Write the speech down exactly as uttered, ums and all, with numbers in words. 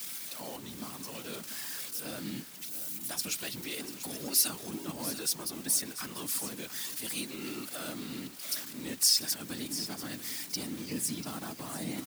auch nicht machen sollte. Ähm, das besprechen wir in großer Runde heute. Ist mal so ein bisschen andere Folge. Wir reden ähm, mit, lass mal überlegen, wer war denn? Der Nilsi war dabei,